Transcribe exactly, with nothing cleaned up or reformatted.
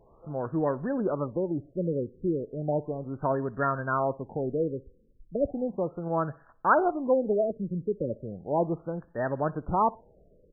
Baltimore, who are really of a very similar tier in Mark Andrews, Hollywood Brown, and now also Corey Davis. That's an interesting one. I have them going to the Washington football team. Well, I just think they have a bunch of top